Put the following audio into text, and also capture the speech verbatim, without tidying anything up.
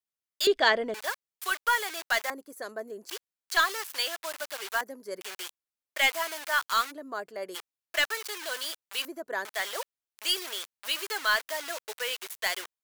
ఈ కారణంగా ఫుట్బాల్ అనే పదానికి సంబంధించి చాలా స్నేహపూర్వక వివాదం జరిగింది. ప్రధానంగా ఆంగ్లం మాట్లాడే ప్రపంచంలోని వివిధ ప్రాంతాల్లో దీనిని వివిధ మార్గాల్లో ఉపయోగిస్తారు.